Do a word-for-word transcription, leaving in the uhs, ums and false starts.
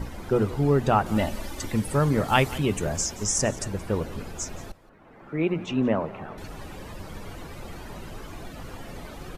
Go to hooer dot net to confirm your I P address is set to the Philippines. Create a Gmail account.